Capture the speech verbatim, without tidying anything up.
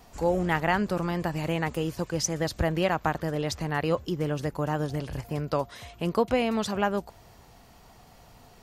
Una gran tormenta de arena que hizo que se desprendiera parte del escenario y de los decorados del recinto. En COPE hemos hablado